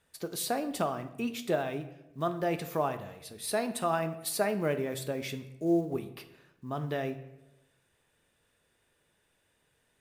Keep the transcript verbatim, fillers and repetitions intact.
So at the same time, each day, Monday to Friday. So same time, same radio station all week. Monday